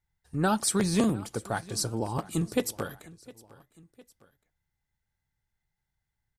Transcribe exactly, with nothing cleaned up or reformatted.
Knox resumed the practice of law in Pittsburgh.